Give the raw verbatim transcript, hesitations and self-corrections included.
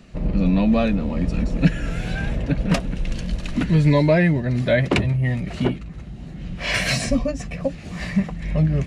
Does nobody know why you texting? There's nobody. We're gonna die in here in the heat. So let's go. I'll go.